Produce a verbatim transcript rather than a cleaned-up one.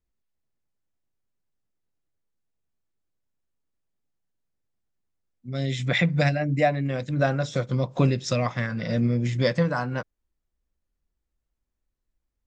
مش بحب هالاند، يعني انه يعتمد على نفسه اعتماد كلي بصراحة، يعني مش بيعتمد على النفس.